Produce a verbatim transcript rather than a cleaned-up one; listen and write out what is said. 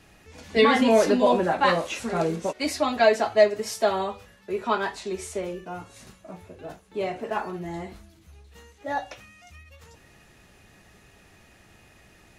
There Might is more at the bottom of that box, Callie. This one goes up there with a star, but you can't actually see, but... I'll put that. Yeah, put that one there. Look.